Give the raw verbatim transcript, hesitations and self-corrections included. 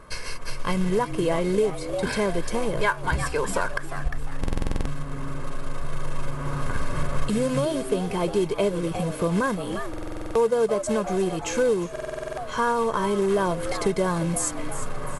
I'm lucky I lived to tell the tale. Yeah, my skills suck. You may think I did everything for money, although that's not really true. How I loved to dance.